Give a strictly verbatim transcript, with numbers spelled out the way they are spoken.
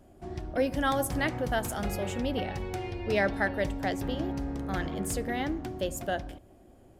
Or you can always connect with us on social media. We are Park Ridge Presby on Instagram, Facebook,